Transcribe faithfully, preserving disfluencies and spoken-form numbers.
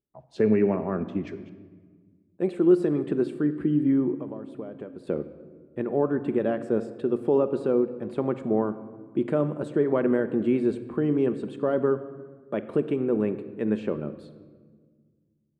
Same way you want to arm teachers. Thanks for listening to this free preview of our SWAT episode. In order to get access to the full episode and so much more, become a Straight White American Jesus premium subscriber by clicking the link in the show notes.